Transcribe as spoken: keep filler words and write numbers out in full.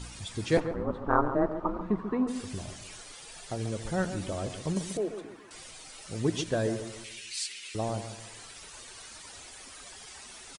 Mister Jeffrey was found dead on the fifteenth of March, having apparently died on the fourteenth, on which day he ceased life.